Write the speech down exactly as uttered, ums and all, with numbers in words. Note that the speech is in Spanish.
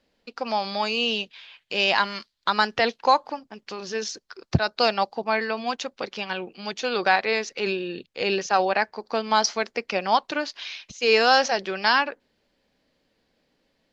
y como muy eh, am- amante al coco, entonces c- trato de no comerlo mucho porque en algu- muchos lugares el, el sabor a coco es más fuerte que en otros. Si he ido a desayunar,